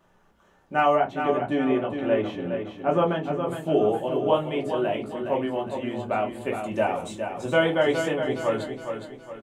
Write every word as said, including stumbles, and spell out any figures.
Now we're actually going to do the inoculation. As I mentioned before, on a one metre length, we probably want to use about fifty downs. It's a very, very simple process.